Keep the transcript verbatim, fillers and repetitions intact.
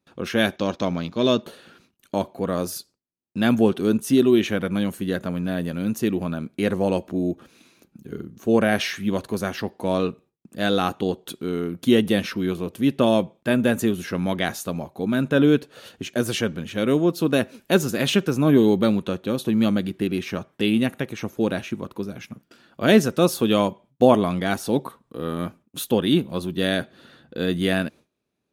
a saját tartalmaink alatt, akkor az nem volt öncélú, és erre nagyon figyeltem, hogy ne legyen öncélú, hanem érvalapú, forrás hivatkozásokkal ellátott, kiegyensúlyozott vita, tendenciózusan magáztam a kommentelőt, és ez esetben is erről volt szó, de ez az eset, ez nagyon jól bemutatja azt, hogy mi a megítélése a tényeknek és a forrás hivatkozásnak. A helyzet az, hogy a barlangászok uh, sztori, az ugye egy ilyen